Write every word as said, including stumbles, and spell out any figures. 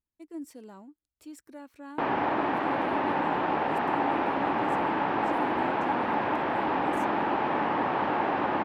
बेलेग ओनसोलाव, थिसग्राफ्रा good Friday एबा ईस्टार मोन्डेनि गेजेराव जिरायनाय दिन होनो थाखाय बासियो।